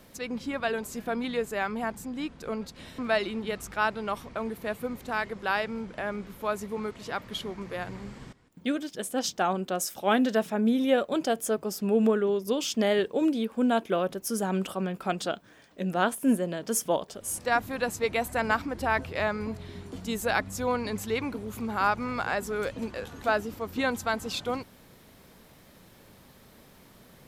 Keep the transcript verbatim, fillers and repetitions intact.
Deswegen hier, weil uns die Familie sehr am Herzen liegt und weil ihnen jetzt gerade noch ungefähr fünf Tage bleiben, ähm, bevor sie womöglich abgeschoben werden. Judith ist erstaunt, dass Freunde der Familie und der Zirkus Momolo so schnell um die hundert Leute zusammentrommeln konnte. Im wahrsten Sinne des Wortes. Dafür, dass wir gestern Nachmittag ähm, diese Aktion ins Leben gerufen haben, also in, quasi vor vierundzwanzig Stunden.